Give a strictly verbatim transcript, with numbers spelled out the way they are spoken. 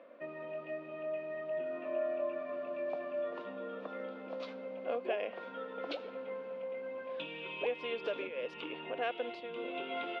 Okay. We have to use W A S D. What happened to...